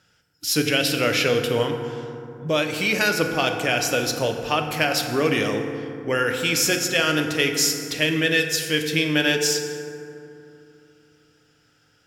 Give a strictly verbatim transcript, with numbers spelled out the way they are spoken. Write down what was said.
suggested our show to him. But he has a podcast that is called Podcast Rodeo, where he sits down and takes ten minutes, fifteen minutes,